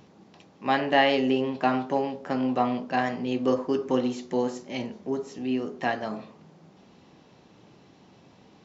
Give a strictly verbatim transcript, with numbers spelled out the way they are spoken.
Mandai LINK, Kampong Kembangan Neighbourhood Police Post and Woodsville Tunnel